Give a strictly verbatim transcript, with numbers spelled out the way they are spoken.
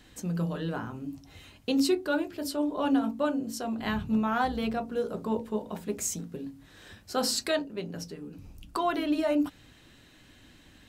så man kan holde varmen. En tyk gummiplateau under bunden, som er meget lækker, blød at gå på og fleksibel. Så skøn vinterstøvle. God idé lige at indpræge.